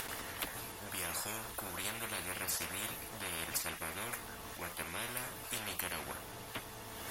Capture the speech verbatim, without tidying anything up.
Viajó cubriendo la Guerra Civil de El Salvador, Guatemala y Nicaragua.